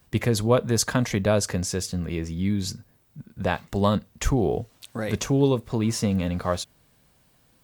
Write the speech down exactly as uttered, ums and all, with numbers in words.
Because what this country does consistently is use that blunt tool, right. the tool of policing and incarceration,